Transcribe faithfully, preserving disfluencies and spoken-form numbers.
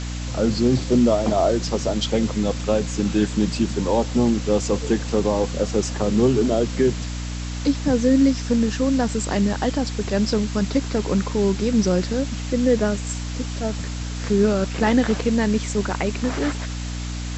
Also ich finde eine Alterseinschränkung ab dreizehn definitiv in Ordnung, da es auf TikTok auch F S K null Inhalt gibt. Ich persönlich finde schon, dass es eine Altersbegrenzung von TikTok und Co. geben sollte. Ich finde, dass TikTok für kleinere Kinder nicht so geeignet ist.